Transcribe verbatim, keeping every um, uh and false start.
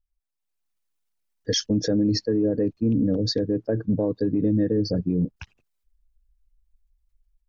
Hezkuntza Ministerioarekin negoziaketak ba ote diren ere ez dakigu.